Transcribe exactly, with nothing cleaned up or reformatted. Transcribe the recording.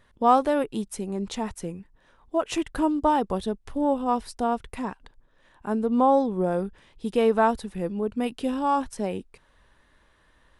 While they were eating and chatting, what should come by but a poor half-starved cat, and the mole row he gave out of him would make your heart ache.